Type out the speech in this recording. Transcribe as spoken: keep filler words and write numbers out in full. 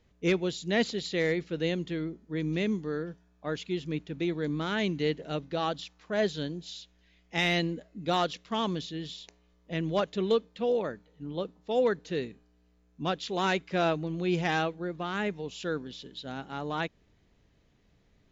It was necessary for them to remember, or excuse me, to be reminded of God's presence and God's promises and what to look toward and look forward to. Much like uh, when we have revival services. I, I like